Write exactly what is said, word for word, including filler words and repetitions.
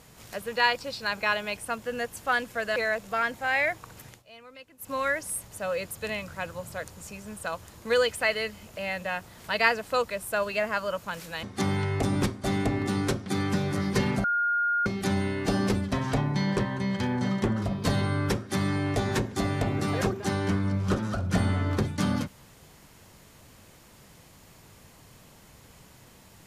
As their dietitian, I've got to make something that's fun for them here at the bonfire. And we're making s'mores, so it's been an incredible start to the season. So I'm really excited, and uh, my guys are focused, so we got to have a little fun tonight.